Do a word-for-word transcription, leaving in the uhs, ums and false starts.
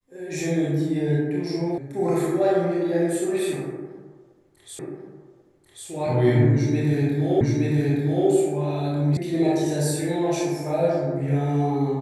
Je le dis euh, toujours, pour le froid, il y a une solution. Soit oui. je mets des vêtements, je mets des vêtements, soit climatisation, chauffage ou bien